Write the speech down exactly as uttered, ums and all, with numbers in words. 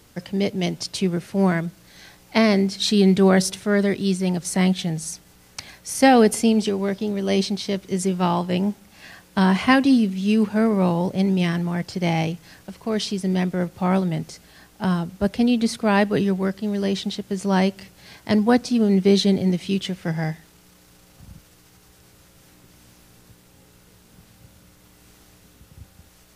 her commitment to reform, and she endorsed further easing of sanctions. So it seems your working relationship is evolving. Uh, how do you view her role in Myanmar today? Of course, she's a member of parliament, uh, but can you describe what your working relationship is like, and what do you envision in the future for her?